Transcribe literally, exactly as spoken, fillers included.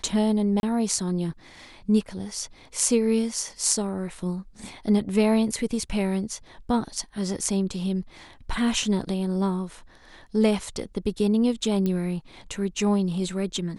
turn and marry Sonia. Nicholas, serious, sorrowful, and at variance with his parents, but, as it seemed to him, passionately in love, left at the beginning of January to rejoin his regiment.